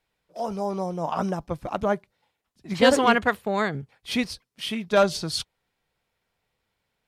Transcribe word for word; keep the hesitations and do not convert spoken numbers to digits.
Oh, no, no, no, I'm not. Perf-. I'm like, she gotta, doesn't want to perform. She's She does this.